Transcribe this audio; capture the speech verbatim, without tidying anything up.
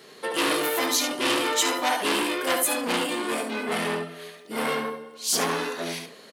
一封信，一句话，一个字，你眼里留下。